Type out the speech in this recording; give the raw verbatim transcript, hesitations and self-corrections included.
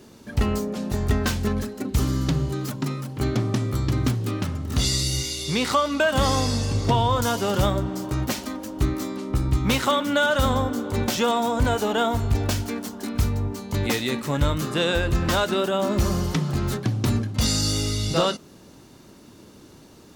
میخوام برم پا ندارم، میخوام نرم جا ندارم، گریه کنم دل ندارم. داد